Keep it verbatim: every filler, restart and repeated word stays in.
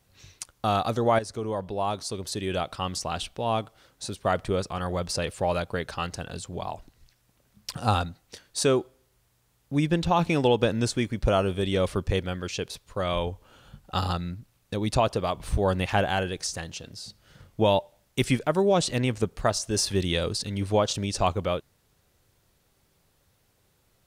Uh, otherwise, go to our blog, slocum studio dot com slash blog. Subscribe to us on our website for all that great content as well. Um, so we've been talking a little bit, and this week we put out a video for Paid Memberships Pro um, that we talked about before, and they had added extensions. Well, if you've ever watched any of the Press This videos and you've watched me talk about